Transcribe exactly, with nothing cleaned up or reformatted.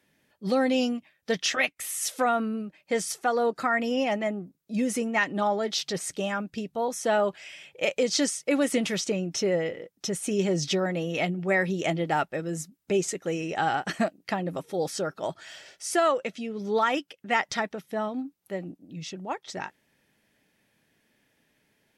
learning the tricks from his fellow carny and then using that knowledge to scam people. So it, it's just, it was interesting to, to see his journey and where he ended up. It was basically uh, kind of a full circle. So if you like that type of film, then you should watch that.